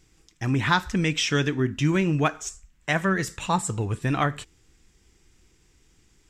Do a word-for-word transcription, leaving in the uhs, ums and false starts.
And we have to make sure that we're doing whatever is possible within our